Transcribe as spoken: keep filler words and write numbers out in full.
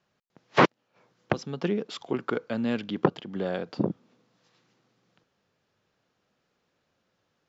посмотри сколько энергии потребляет